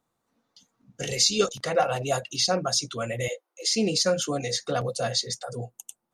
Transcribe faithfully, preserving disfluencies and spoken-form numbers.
Presio ikaragarriak izan bazituen ere, ezin izan zuen esklabotza ezeztatu.